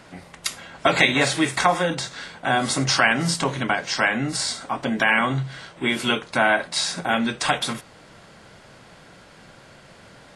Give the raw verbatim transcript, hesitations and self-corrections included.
Okay, yes, we've covered um, some trends, talking about trends, up and down. We've looked at um, the types of